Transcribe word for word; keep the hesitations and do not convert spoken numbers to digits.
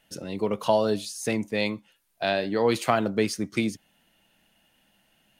And then you go to college, same thing. Uh, you're always trying to basically please.